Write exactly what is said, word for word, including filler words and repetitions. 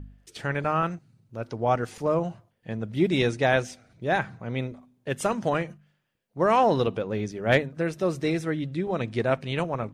Turn it on, let the water flow. And the beauty is, guys, yeah, I mean, at some point, we're all a little bit lazy, right? There's those days where you do want to get up and you don't want to